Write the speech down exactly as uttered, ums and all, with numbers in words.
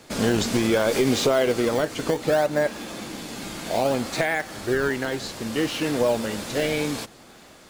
Here's the uh, inside of the electrical cabinet. All intact, very nice condition, well maintained.